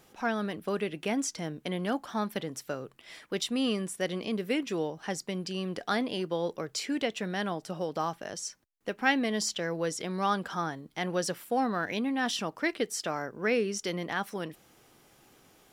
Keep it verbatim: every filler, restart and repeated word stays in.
Parliament voted against him in a no-confidence vote, which means that an individual has been deemed unable or too detrimental to hold office. The Prime Minister was Imran Khan and was a former international cricket star raised in an affluent